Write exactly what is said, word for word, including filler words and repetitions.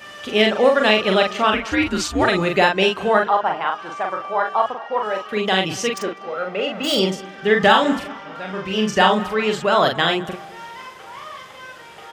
In overnight electronic trade this morning, we've got May corn up a half, December corn up a quarter at three ninety-six a quarter. May beans, they're down. November beans down three as well at nine thirty.